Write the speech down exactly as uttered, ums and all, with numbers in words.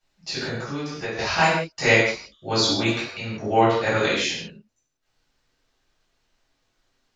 to conclude that the high tech was weak in word evaluation.